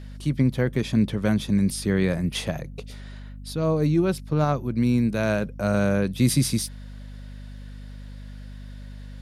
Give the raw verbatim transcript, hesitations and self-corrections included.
keeping Turkish intervention in Syria in check. So a U S pullout would mean that uh, G C C